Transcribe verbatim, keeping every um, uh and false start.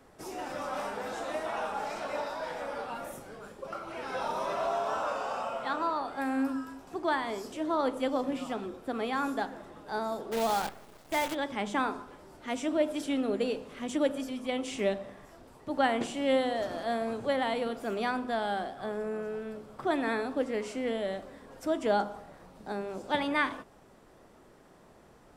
然后嗯，不管之后结果会是怎么怎么样的，呃，我在这个台上还是会继续努力，还是会继续坚持。不管是嗯未来有怎么样的嗯困难或者是挫折，嗯，万琳娜